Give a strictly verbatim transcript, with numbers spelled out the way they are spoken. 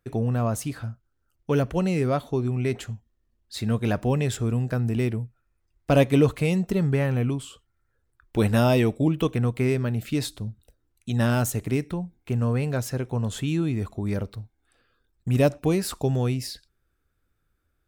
con una vasija o la pone debajo de un lecho, sino que la pone sobre un candelero para que los que entren vean la luz, pues nada hay oculto que no quede manifiesto, y nada secreto que no venga a ser conocido y descubierto. Mirad pues cómo oís.